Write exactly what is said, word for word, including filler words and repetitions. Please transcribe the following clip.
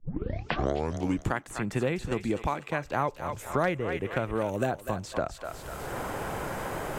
We'll be practicing today, so there'll be a podcast out on Friday to cover all that fun stuff.